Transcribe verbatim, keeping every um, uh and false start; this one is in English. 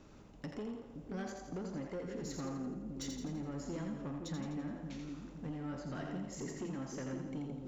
I think last birth my dad is from when he was young from China, when he was about I think sixteen or seventeen.